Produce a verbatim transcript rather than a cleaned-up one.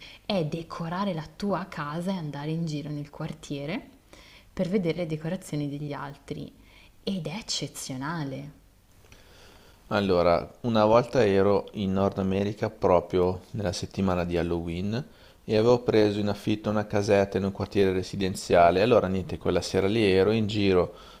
è decorare la tua casa e andare in giro nel quartiere per vedere le decorazioni degli altri, ed è eccezionale. Allora, una volta ero in Nord America proprio nella settimana di Halloween e avevo preso in affitto una casetta in un quartiere residenziale. Allora niente, quella sera lì ero in giro